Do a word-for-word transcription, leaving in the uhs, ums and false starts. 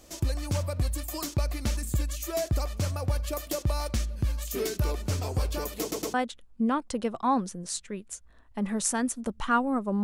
When you have a beautiful back in the street, straight up, them I watch up your back. Straight up, them I watch up your back. Pledged not to give alms in the streets, and her sense of the power of a